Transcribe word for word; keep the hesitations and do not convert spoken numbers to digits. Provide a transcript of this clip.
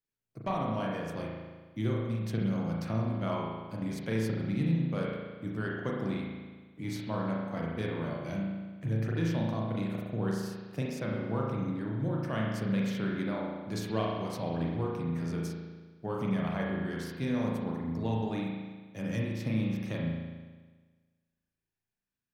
The bottom line is like you don't need to know a ton about a new space in the beginning, but you very quickly you smarten up quite a bit around that. And a traditional company, of course, things have been working. You're more trying to make sure you don't disrupt what's already working because it's working at a high degree of scale, it's working globally, and any change can